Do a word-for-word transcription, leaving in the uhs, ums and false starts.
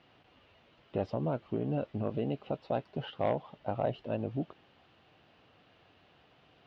Der sommergrüne, nur wenig verzweigte Strauch erreicht eine Wuchsgröße